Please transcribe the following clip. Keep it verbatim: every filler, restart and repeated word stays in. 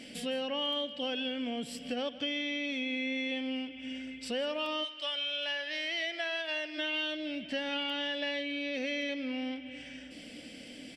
صراط المستقيم صراط الذين أنعمت عليهم